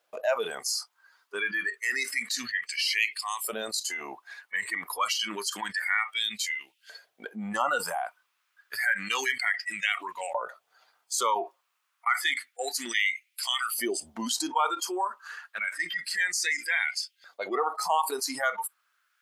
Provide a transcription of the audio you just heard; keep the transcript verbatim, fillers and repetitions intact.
evidence that it did anything to him to shake confidence, to make him question what's going to happen, to none of that. It had no impact in that regard. So I think ultimately Conor feels boosted by the tour, and I think you can say that. Like whatever confidence he had before